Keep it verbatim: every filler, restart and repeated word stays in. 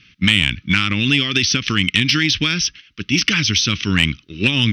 Man, not only are they suffering injuries, Wes, but these guys are suffering long